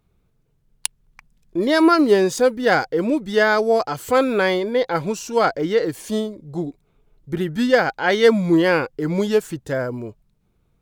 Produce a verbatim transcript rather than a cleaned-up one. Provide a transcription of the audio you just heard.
Nneɛma mmiɛnsa bi a emu biara wɔ afannan ne ahosuo a ɛyɛ efi gu biribi a ayɛ mua a emu yɛ fitaa mu.